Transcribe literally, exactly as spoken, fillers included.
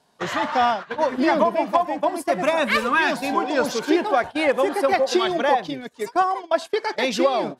Vem cá. Ô, Lindo, vamos, vem, vamos, vem, vamos ser breve, não é? Tem muito mosquito aqui, vamos fica ser um pouco mais breve. Um pouquinho aqui. Calma, mas fica quietinho. Hein, João?